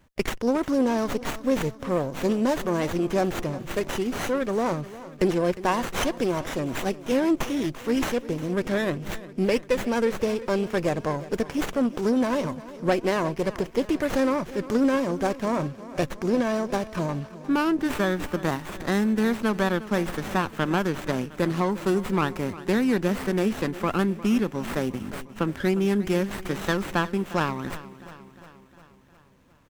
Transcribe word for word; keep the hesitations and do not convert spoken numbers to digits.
Explore Blue Nile's exquisite pearls and mesmerizing gemstones that she's sure to love. Enjoy fast shipping options like guaranteed free shipping and returns. Make this Mother's Day unforgettable with a piece from Blue Nile. Right now, get up to fifty percent off at Blue Nile dot com. That's Blue Nile dot com. Mom deserves the best, and there's no better place to shop for Mother's Day than Whole Foods Market. They're your destination for unbeatable savings, from premium gifts to show-stopping flowers.